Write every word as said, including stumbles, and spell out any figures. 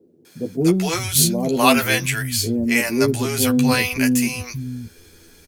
The Blues, a lot of injuries, and the Blues are playing a team